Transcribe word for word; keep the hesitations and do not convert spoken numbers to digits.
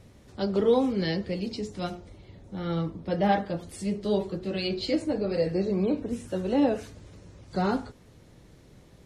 огромное количество э, подарков, цветов, которые я, честно говоря, даже не представляю, как